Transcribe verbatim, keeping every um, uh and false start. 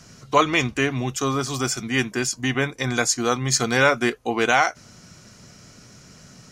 Actualmente, muchos de sus descendientes viven en la ciudad misionera de Oberá.